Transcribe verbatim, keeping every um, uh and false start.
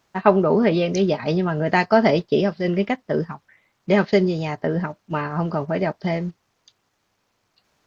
ta không đủ thời gian để dạy, nhưng mà người ta có thể chỉ học sinh cái cách tự học để học sinh về nhà tự học mà không cần phải đi học thêm.